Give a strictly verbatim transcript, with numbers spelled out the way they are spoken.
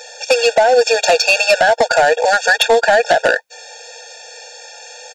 Can you buy with your Titanium Apple Card or Virtual Card member?